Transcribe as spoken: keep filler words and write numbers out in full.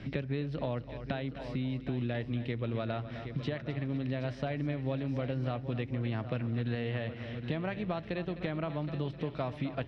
Speaker grills और type C to lightning cable वाला Jack देखने को मिल जाएगा। साइड में वॉल्यूम बटन्स आपको देखने को यहाँ पर मिल रहे हैं। कैमरा की बात करें तो कैमरा बम्प दोस्तों काफ़ी